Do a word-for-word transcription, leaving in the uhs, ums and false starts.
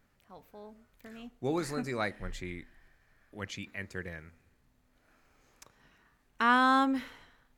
helpful for me. What was Lindsay like when she when she entered in? Um,